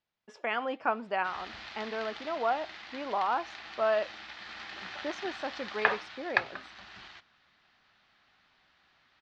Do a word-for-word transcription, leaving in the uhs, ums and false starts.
His family comes down, and they're like, you know what? We lost, but this was such a great experience.